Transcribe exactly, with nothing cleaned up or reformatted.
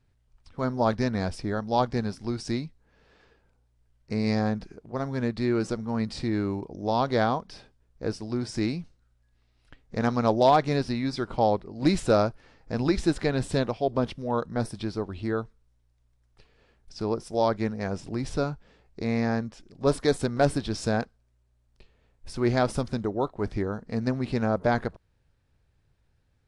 who I'm logged in as here. I'm logged in as Lucy. And what I'm going to do is I'm going to log out as Lucy. And I'm going to log in as a user called Lisa. And Lisa's going to send a whole bunch more messages over here. So let's log in as Lisa. And let's get some messages sent. So we have something to work with here. And then we can uh, back up.